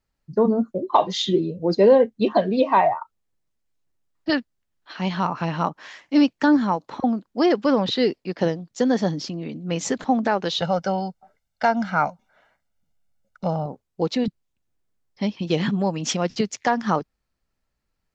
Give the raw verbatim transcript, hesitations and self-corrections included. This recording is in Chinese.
你都能很好的适应，我觉得你很厉害呀。这还好还好，因为刚好碰，我也不懂是有可能真的是很幸运，每次碰到的时候都刚好，呃，我就哎也很莫名其妙，就刚好